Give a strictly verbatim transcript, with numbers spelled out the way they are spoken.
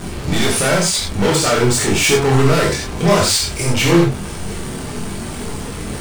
Need it fast? Most items can ship overnight. Plus, enjoy